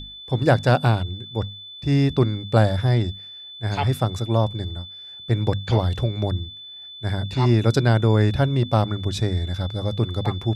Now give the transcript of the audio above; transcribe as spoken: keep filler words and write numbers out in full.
ผมอยากจะอ่านบทที่ตุลแปลให้นะฮะให้ฟังสักรอบหนึ่งเนาะเป็นบทถวายธงมนต์นะฮะที่รจนาโดยท่านมีปาล์ม เรือนโพเชนะครับแล้วก็ตุลก็เป็นผู้